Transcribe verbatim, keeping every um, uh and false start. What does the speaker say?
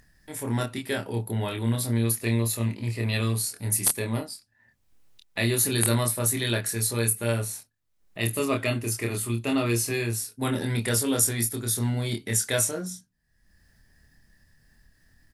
Informática o como algunos amigos tengo son ingenieros en sistemas, a ellos se les da más fácil el acceso a estas, a estas vacantes que resultan a veces, bueno, en mi caso las he visto que son muy escasas.